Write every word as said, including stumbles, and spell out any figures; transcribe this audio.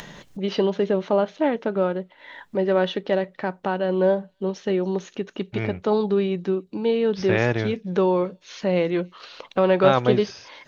Vixe, eu não sei se eu vou falar certo agora, mas eu acho que era caparanã, não sei, o mosquito que pica Hum, tão doído. Meu Deus, sério? que dor, sério. É um Ah, negócio que ele, mas.